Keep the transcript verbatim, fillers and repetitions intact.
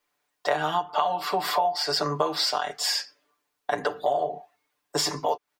There are powerful forces on both sides, and the war is important.